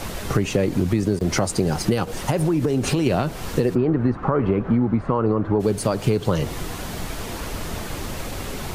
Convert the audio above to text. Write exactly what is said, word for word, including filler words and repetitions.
Appreciate your business and trusting us. Now, have we been clear that at the end of this project, you will be signing on to a website care plan?